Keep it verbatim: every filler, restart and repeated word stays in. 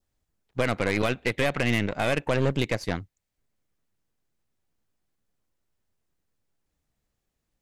Bueno, pero igual estoy aprendiendo. A ver, ¿cuál es la explicación?